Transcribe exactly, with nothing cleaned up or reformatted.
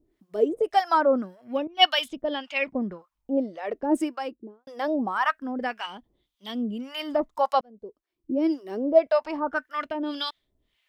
Bicycle ಮಾರೋನು ಒಳ್ಳೆ bicycle ಅಂತ್ ಹೇಳ್ಕೊಂಡು ಈ ಲಡ್ಕಾಸಿ ಬೈಕ್‌ನ ನಂಗ್ ಮಾರಕ್ ನೋಡ್ದಾಗ ನಂಗ್ ಇನ್ನಿಲ್ದಷ್ಟ್ ಕೋಪ ಬಂತು. ಏನ್ ನಂಗೇ ಟೋಪಿ ಹಾಕಕ್ ನೋಡ್ತಾನವ್ನು!